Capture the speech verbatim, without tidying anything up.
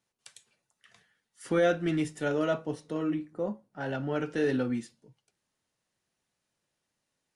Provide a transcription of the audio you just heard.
Fue administrador apostólico a la muerte del obispo.